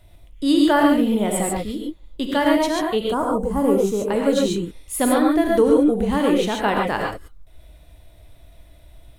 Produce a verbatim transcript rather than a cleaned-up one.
ईकार लिहिण्यासाठी इकाराच्या एका उभ्या रेषेऐवजी समांतर दोन उभ्या रेषा काढतात.